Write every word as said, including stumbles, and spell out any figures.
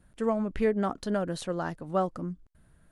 Jerome appeared not to notice her lack of welcome.